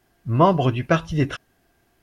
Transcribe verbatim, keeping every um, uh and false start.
Membre du Parti des travailleurs.